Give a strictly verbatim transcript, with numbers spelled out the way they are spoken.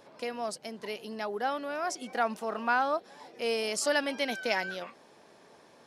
que hemos entre inaugurado nuevas y transformado eh, solamente en este año.